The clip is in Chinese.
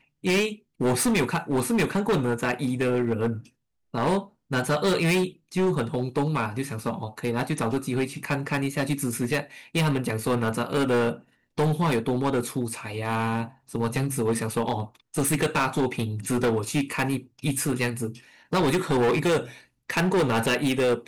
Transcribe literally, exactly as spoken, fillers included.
因为我是没有看，我是没有看过哪吒一的人，然后哪吒二因为就很轰动嘛，就想说哦可以啦，就找个机会去看看一下，去支持一下，因为他们讲说哪吒二的动画有多么的出彩呀、啊，什么这样子，我想说哦这是一个大作品，值得我去看一一次这样子。那我就和我一个看过哪吒一的